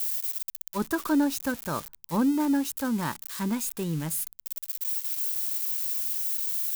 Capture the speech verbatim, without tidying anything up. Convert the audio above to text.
男の人と女の人が話しています。